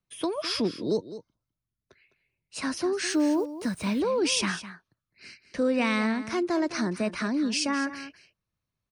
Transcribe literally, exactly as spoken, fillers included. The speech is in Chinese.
松鼠。小松鼠走在路上，突然看到了躺在躺椅上